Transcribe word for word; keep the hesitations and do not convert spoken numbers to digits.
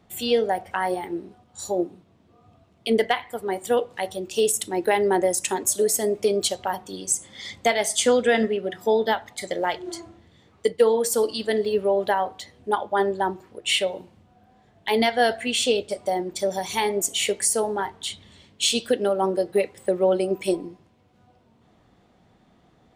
feel like I am home. In the back of my throat, I can taste my grandmother's translucent thin chapatis that as children we would hold up to the light. The dough so evenly rolled out, not one lump would show. I never appreciated them till her hands shook so much she could no longer grip the rolling pin.